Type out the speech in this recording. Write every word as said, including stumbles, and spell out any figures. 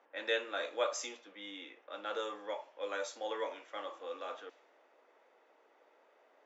and then like what seems to be another rock or like a smaller rock in front of a larger.